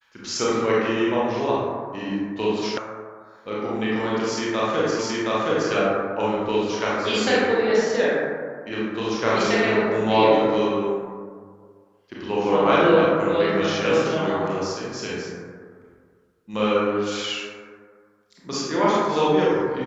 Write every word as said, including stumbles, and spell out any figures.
Tipo, se eu estou aqui, vamos lá. E todos os carros uh, comunicam entre si e está feito. Se está feito, se calhar, ouvem todos os carros. Isso é que poderia ser. E todos os carros têm um modo de. Tipo, de override, não é? Para não nascenças, alguma coisa assim. Sim, sim. Mas. Mas eu acho que resolvia, porque